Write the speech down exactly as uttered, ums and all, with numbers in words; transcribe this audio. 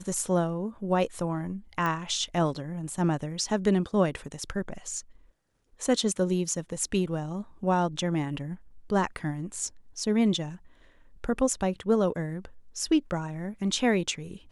The sloe, whitethorn, ash, elder, and some others have been employed for this purpose, such as the leaves of the speedwell, wild germander, black currants, syringa, purple-spiked willow herb, sweetbriar, and cherry tree,